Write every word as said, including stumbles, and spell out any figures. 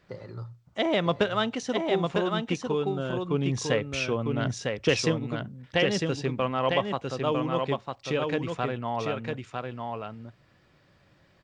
Bello. Eh, ma, per, ma anche se lo eh, confronti, ma anche se lo confronti con Inception, con, con Inception, cioè se, Tenet cioè, sembra una roba Tenet fatta da uno una roba che fatta cerca di fare Nolan, cerca di fare Nolan.